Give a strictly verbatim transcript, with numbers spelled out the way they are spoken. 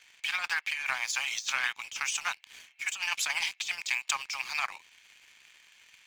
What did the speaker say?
필라델피아 해상에서의 이스라엘군 철수는 휴전 협상의 핵심 쟁점 중 하나로